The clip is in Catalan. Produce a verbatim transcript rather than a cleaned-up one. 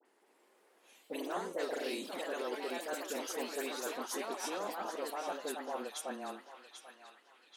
En nom del rei i per l'autoritat que ens confereix la Constitució aprovada pel poble espanyol.